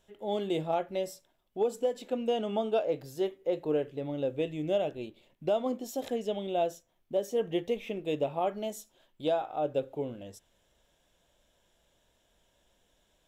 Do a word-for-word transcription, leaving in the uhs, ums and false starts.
only hardness was da chikam da no manga exact accurately mangla value na ragai da mang tisa khaiza manglas da sirf detection kai the hardness ya the coolness